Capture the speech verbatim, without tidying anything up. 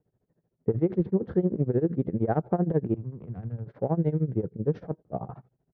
Wer wirklich nur trinken will, geht in Japan dagegen in eine vornehm wirkende Shot-Bar.